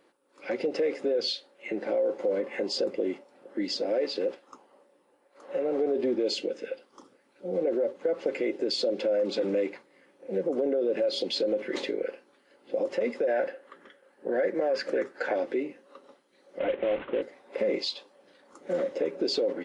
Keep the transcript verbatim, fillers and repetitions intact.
I can take this in PowerPoint and simply resize it, and I'm going to do this with it. I'm going to rep replicate this sometimes and make kind of a window that has some symmetry to it. So I'll take that, right mouse click, copy, right mouse click, paste. And I'll take this over